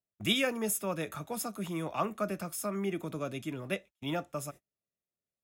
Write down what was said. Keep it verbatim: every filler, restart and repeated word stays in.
D アニメストアで過去作品を安価でたくさん見ることができるので、気になった作品